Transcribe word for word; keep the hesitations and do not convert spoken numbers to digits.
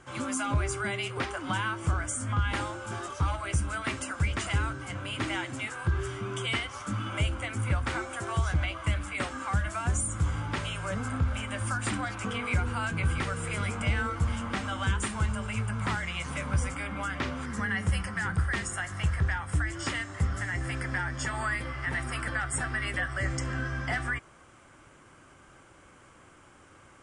He was always ready with a laugh or a smile, always willing to reach out and meet that new kid, make them feel comfortable and make them feel part of us. He would be the first one to give you a hug if you were feeling down, and the last one to leave the party if it was a good one. When I think about Chris, I think about friendship, and I think about joy, and I think about somebody that lived every